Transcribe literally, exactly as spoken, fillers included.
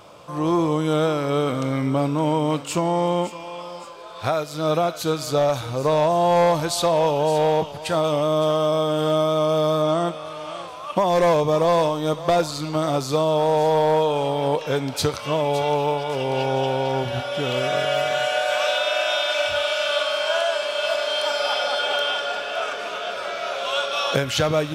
روی من و تو حضرت زهرا حساب کرد، ما را برای بزم عزا انتخاب کرد. امشب